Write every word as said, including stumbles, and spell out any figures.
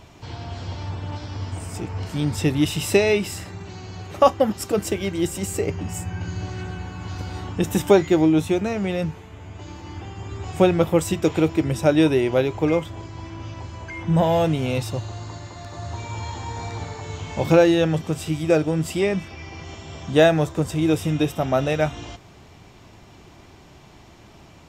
quince, dieciséis. Oh, vamos a conseguir dieciséis. Este fue el que evolucioné, miren. Fue el mejorcito, creo que me salió de variocolor. No, ni eso. Ojalá ya hayamos conseguido algún cien. Ya hemos conseguido cien de esta manera.